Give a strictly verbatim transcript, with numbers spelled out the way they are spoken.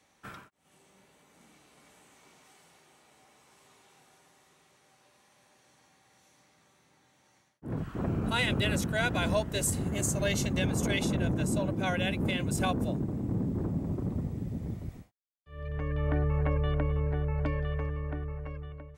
Hi, I'm Dennis Grubb. I hope this installation demonstration of the solar-powered attic fan was helpful.